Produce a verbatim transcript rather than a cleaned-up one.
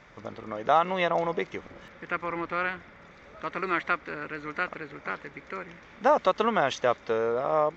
pentru noi, dar nu era un obiectiv. Etapa următoare? Toată lumea așteaptă rezultate, rezultate, victorii? Da, toată lumea așteaptă.